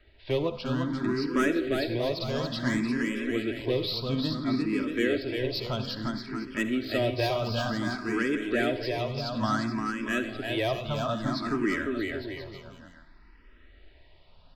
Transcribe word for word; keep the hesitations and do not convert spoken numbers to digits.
Philip Drew, in spite of his military training, was a close student of the affairs of his country, and he saw that grave doubts in his mind as to the outcome of his career.